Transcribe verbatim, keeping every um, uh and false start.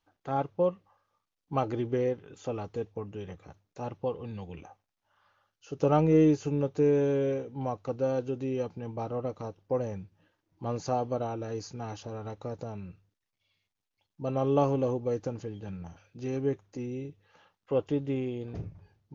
তারপর মাগরিবের সালাতের পর দুই রাকাত, তারপর অন্যগুলা। সুতরাং এই সুন্নতে মুআক্কাদা যদি আপনি বারো রাকাত পড়েন, মান সাবারা আলা ইসনা আশারা রাকাতান বানাল্লাহু লাহু বাইতান ফিল জান্নাহ, যে ব্যক্তি প্রতিদিন